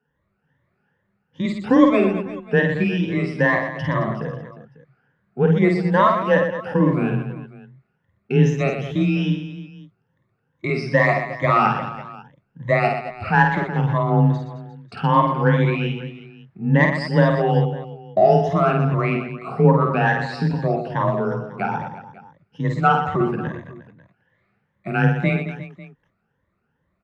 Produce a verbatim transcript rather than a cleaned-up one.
He's proven that he is that talented. What he has not yet proven is that he is that guy, that Patrick Mahomes, Tom Brady, next level, all-time great quarterback, Super Bowl caliber guy. He has not proven that. And I think